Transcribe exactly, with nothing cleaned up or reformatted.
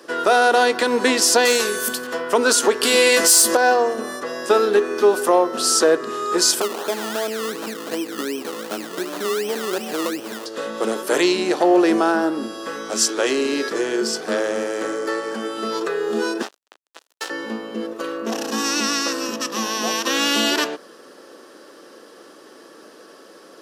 that I can be saved from this wicked spell. The little frog said his someone who came through and with me in the late, but a very holy man has laid his head.